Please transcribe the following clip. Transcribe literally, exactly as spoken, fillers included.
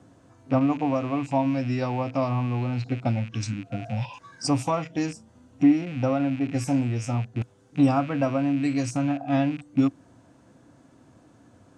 कि हम लोग को वर्बल फॉर्म में दिया हुआ था और हम लोगों ने उसके कनेक्टेशन निकाले थे। So first is P double implication negation of Q. यहाँ पे डबल इम्प्लीकेशन है एंड क्यू